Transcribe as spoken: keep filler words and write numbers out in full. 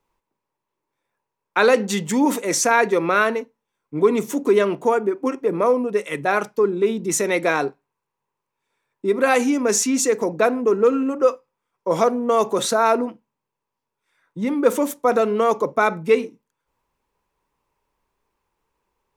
Alhaji Diouf e Sadio Mane ngoni fukoyankoɓe ɓurɓe mawnude e dartol leydi Sénégal. Ibrahima Cissé ko gando lolluɗo o honno ko Saloum. Yimɓe fof padanno ko Pape Gueye.